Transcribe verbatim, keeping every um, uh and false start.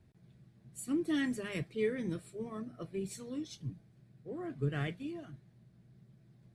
Sometimes I appear in the form of a solution or a good idea.